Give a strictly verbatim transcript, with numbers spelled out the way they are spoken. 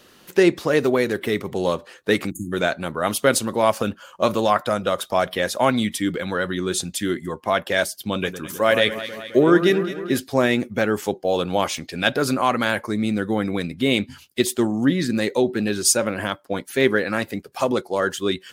if they play the way they're capable of, they can cover that number. I'm Spencer McLaughlin of the Locked On Ducks podcast on YouTube and wherever you listen to your podcasts Monday through Friday. Oregon is playing better football than Washington. That doesn't automatically mean they're going to win the game. It's the reason they opened as a seven and a half point favorite. And I think the public largely